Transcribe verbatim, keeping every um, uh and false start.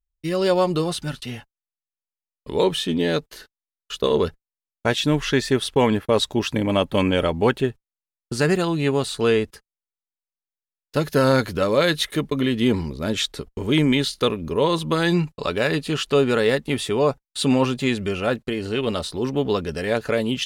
Ел я вам до смерти». «Вовсе нет. Что вы». Очнувшись и вспомнив о скучной монотонной работе, заверил его Слейд. «Так-так, давайте-ка поглядим. Значит, вы, мистер Гросбайн, полагаете, что, вероятнее всего, сможете избежать призыва на службу благодаря хроническому